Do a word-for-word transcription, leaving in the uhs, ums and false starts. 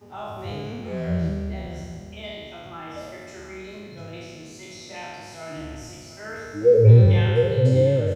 of me. That is the end of my scripture reading, Galatians six chapter, starting at the sixth verse, down to the tenth.